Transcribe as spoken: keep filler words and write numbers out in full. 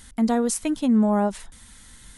And I was thinking more of